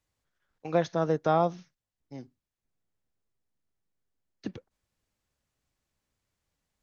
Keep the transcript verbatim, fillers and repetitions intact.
Um gajo está deitado. Hum. Tipo,